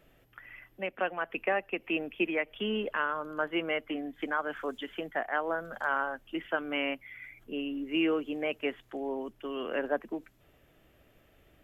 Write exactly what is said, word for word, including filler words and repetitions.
Ναι, πραγματικά και την Κυριακή α, μαζί με την συνάδελφο Τζεσίντα Έλεν κλείσαμε οι δύο γυναίκες που, του εργατικού